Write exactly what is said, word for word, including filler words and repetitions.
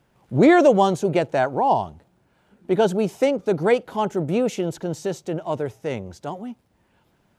We're the ones who get that wrong because we think the great contributions consist in other things, don't we?